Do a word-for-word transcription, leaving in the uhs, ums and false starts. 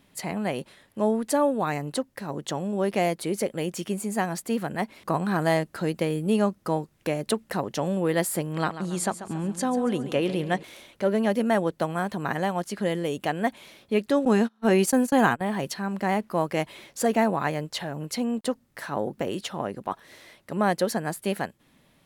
請嚟澳洲華人足球總會嘅主席李志堅先生啊 Stephen 呢講下呢佢哋呢一個嘅足球總會咧成立二十五週年紀念呢，究竟有啲咩活動啦？同埋呢，我知佢哋嚟緊呢亦都會去新西蘭呢係參加一個嘅世界華人長青足球比賽嘅噃。咁啊，早晨啊 Stephen。